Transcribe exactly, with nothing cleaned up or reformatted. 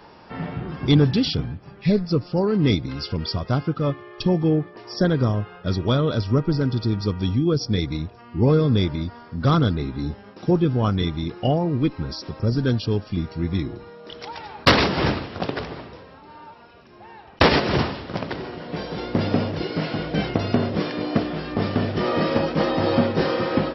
In addition, heads of foreign navies from South Africa, Togo, Senegal, as well as representatives of the U S Navy, Royal Navy, Ghana Navy, Cote d'Ivoire Navy all witnessed the Presidential Fleet Review.